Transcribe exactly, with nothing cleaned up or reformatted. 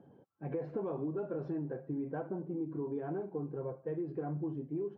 Aquesta beguda presenta activitat antimicrobiana contra bacteris gram positius